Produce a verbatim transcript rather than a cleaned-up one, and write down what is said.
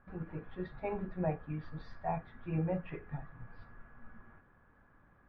Stacking pictures tended to make use of stacked geometric patterns.